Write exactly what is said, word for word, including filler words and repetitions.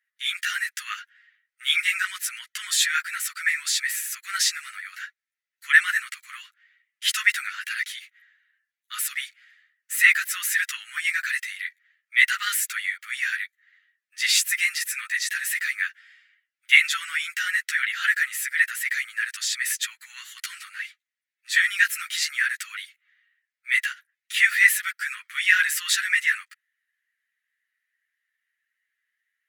インターネットは人間が持つ最も醜悪な側面を示す底なし沼のようだ。これまでのところ、人々が働き、遊び、生活をすると思い描かれているメタバースという ブイアール、実質現実のデジタル世界が現状のインターネットよりはるかに優れた世界になると示す兆候はほとんどない。じゅうにがつの記事にある通り、メタ、旧 Facebook の ブイアール ソーシャルメディアの